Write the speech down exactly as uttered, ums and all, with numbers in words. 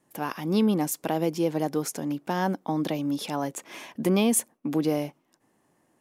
a nimi nás prevedie veľadôstojný pán Ondrej Michalec. Dnes bude